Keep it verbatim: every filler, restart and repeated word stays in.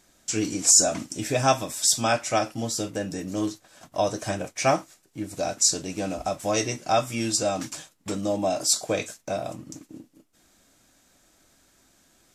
It's um if you have a smart track, most of them, they know all the kind of trap you've got, so they're gonna avoid it. I've used um the normal square um